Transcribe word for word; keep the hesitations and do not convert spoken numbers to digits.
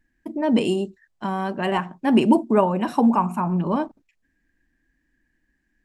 nó bị ờ, gọi là nó bị book rồi, nó không còn phòng nữa.